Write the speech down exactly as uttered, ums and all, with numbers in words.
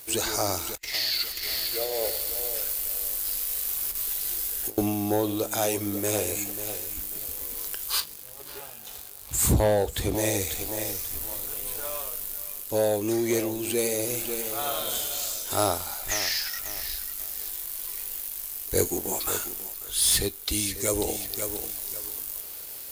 ام الائمه فاطمه بانوی روزه حشر. بگو با من صدیقه و